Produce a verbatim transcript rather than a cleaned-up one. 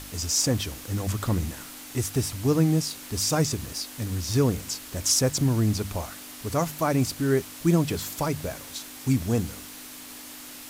is essential in overcoming them. It's this willingness, decisiveness, and resilience that sets Marines apart. With our fighting spirit, we don't just fight battles, we win them.